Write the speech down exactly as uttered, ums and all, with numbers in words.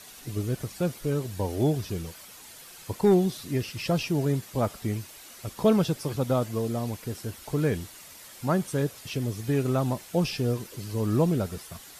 ובבית הספר ברור שלא. בקורס יש שישה שיעורים פרקטיים על כל מה שצריך לדעת בעולם הכסף, כולל מיינדסט שמסביר למה עושר זו לא מילה גסה.